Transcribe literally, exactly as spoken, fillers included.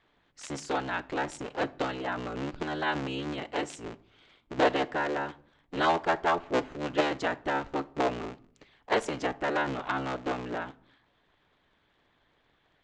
si sɔna klasi etɔ̃lia me nuxlẽla mee nye esi. Gbe ɖeka la, lãwo katã ƒoƒu ɖe dzata ƒe kpɔ me. Esi dzata la nɔ alɔ dɔm la,